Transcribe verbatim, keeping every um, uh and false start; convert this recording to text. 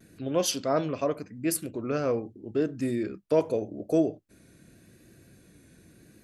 منشط عام لحركة الجسم كلها، وبيدي طاقة وقوة.